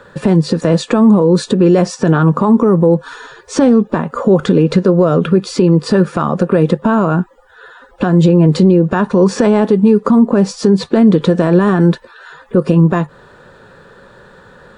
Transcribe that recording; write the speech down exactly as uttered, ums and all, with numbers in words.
defence of their strongholds to be less than unconquerable, sailed back haughtily to the world which seemed so far the greater power. Plunging into new battles, they added new conquests and splendour to their land. Looking back